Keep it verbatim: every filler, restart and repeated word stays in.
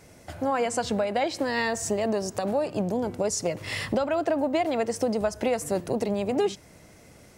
Ну, а я, Саша Байдачная, следую за тобой, иду на твой свет. Доброе утро, губерния. В этой студии вас приветствует утренний ведущий.